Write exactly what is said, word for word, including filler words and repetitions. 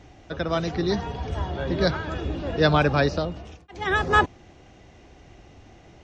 करवाने के लिए। ठीक है, ये हमारे भाई साहब।